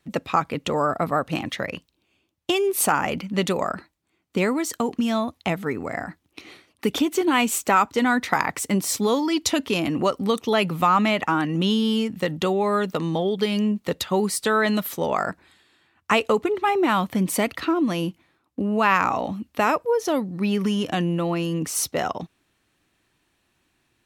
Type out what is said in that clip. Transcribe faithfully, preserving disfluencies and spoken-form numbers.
the pocket door of our pantry. Inside the door, there was oatmeal everywhere. The kids and I stopped in our tracks and slowly took in what looked like vomit on me, the door, the molding, the toaster, and the floor. I opened my mouth and said calmly, "Wow, that was a really annoying spill."